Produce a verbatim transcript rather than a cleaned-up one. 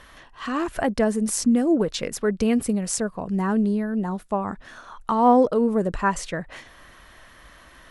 Half a dozen snow witches were dancing in a circle, now near, now far, all over the pasture.